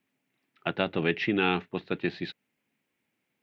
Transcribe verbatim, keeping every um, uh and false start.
A táto väčšina v podstate si